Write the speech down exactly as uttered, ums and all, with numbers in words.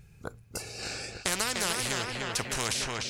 And I'm not here to push